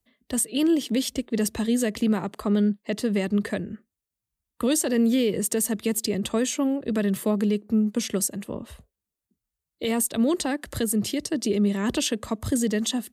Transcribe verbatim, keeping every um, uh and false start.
das ähnlich wichtig wie das Pariser Klimaabkommen hätte werden können. Größer denn je ist deshalb jetzt die Enttäuschung über den vorgelegten Beschlussentwurf. Erst am Montag präsentierte die emiratische C O P-Präsidentschaft